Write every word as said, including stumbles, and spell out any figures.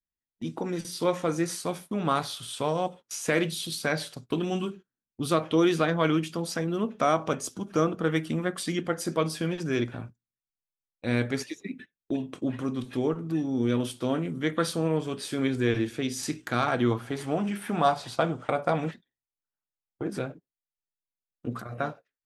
e começou a fazer só filmaço, só série de sucesso. Tá todo mundo, os atores lá em Hollywood estão saindo no tapa, disputando para ver quem vai conseguir participar dos filmes dele, cara. É, pesquisei o, o produtor do Yellowstone, ver quais são os outros filmes dele. Fez Sicário, fez um monte de filmaço, sabe? O cara tá muito. Pois é. O cara tá.